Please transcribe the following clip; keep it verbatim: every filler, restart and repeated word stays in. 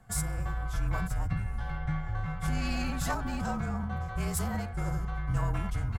Say she once had me. She showed me her room. Isn't it good? Norwegian